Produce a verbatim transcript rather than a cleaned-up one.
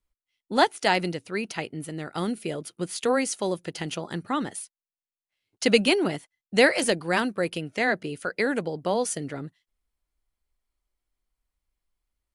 Let's dive into three titans in their own fields with stories full of potential and promise. To begin with, there is a groundbreaking therapy for irritable bowel syndrome